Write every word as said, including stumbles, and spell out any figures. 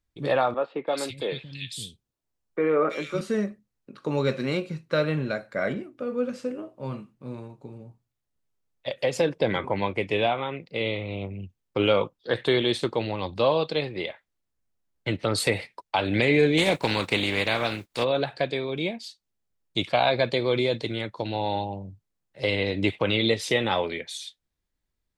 Era básicamente eso. Pero entonces, como que tenía que estar en la calle para poder hacerlo, o, n- o como... E- Es el tema, como que te daban, eh, lo, esto yo lo hice como unos dos o tres días. Entonces, al mediodía como que liberaban todas las categorías y cada categoría tenía como eh, disponibles cien audios.